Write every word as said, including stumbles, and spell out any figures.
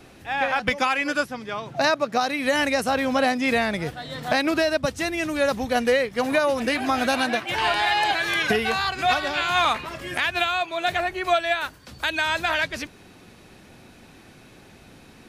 ਬਿਕਾਰੀ ਨੂੰ ਤਾਂ ਸਮਝਾਓ। ਇਹ ਬਿਕਾਰੀ ਰਹਿਣਗੇ ਸਾਰੀ ਉਮਰ ਇੰਝ ਹੀ ਰਹਿਣਗੇ। ਇਹਨੂੰ ਤੇ ਇਹਦੇ ਬੱਚੇ ਨਹੀਂ ਇਹਨੂੰ ਜਿਹੜਾ ਫੂ ਕਹਿੰਦੇ, ਕਿਉਂਕਿ ਉਹ ਹੁੰਦੇ ਹੀ ਮੰਗਦਾ ਰਹਿੰਦਾ। ਠੀਕ ਹੈ ਇਧਰ ਆਓ, ਮੋਲਾ ਕਹਿੰਦਾ ਕੀ ਬੋਲਿਆ ਨਾਲ ਨਾ ਸਾਡਾ ਕਿਸੇ